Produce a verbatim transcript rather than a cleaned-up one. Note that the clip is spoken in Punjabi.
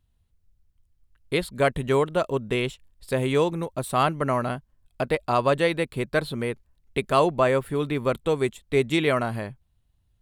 ਇਸ ਗੱਠਜੋੜ ਦਾ ਉਦੇਸ਼ ਸਹਿਯੋਗ ਨੂੰ ਅਸਾਨ ਬਣਾਉਣਾ ਅਤੇ ਆਵਾਜਾਈ ਦੇ ਖੇਤਰ ਸਮੇਤ ਟਿਕਾਊ ਬਾਇਓਫਿਊਲ ਦੀ ਵਰਤੋਂ ਵਿੱਚ ਤੇਜ਼ੀ ਲਿਆਉਣਾ ਹੈ।